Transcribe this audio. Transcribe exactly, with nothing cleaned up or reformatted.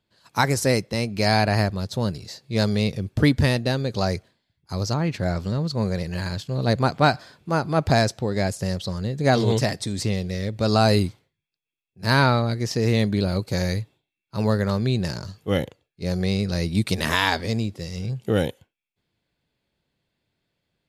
I can say, thank God I had my twenties. You know what I mean? And pre-pandemic, like, I was already traveling. I was going to go international. Like, my, my, my, my passport got stamps on it. They got mm-hmm. little tattoos here and there. But, like, now I can sit here and be like, okay, I'm working on me now. Right. You know what I mean? Like, you can have anything. Right.